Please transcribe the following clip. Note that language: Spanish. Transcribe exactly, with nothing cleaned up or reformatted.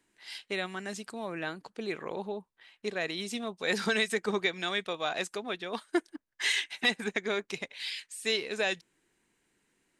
Era un man así como blanco, pelirrojo y rarísimo, pues uno dice como que no, mi papá es como yo. O sea, como que sí, o sea,